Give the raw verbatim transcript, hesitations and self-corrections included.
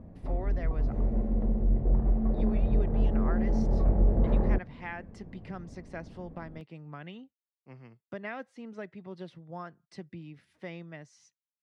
before there was, you would, you would be an artist and you kind of had to become successful by making money. Mm-hmm. But now it seems like people just want to be famous